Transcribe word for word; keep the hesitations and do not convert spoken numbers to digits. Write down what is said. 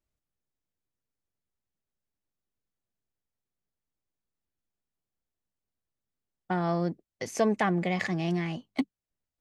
เอาส้มตำก็ได้ค่ะง่าย